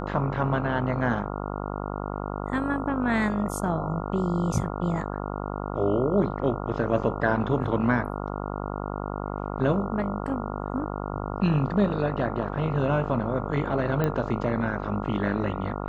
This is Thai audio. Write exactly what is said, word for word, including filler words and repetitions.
ทำทำมานานยังอ่ะถ้ามาประมาณสองปีสามปีละโอ้ยโอ้ประสบประสบการณ์ท่วมท้นมากแล้วมันก็หึอืมก็ไม่เราอยากอยากให้เธอเล่าให้ฟังหน่อยว่าแบบเอ้ยอะไรทำให้เธอตัดสินใจมาทำฟรีแลนซ์อะไรเงี้ย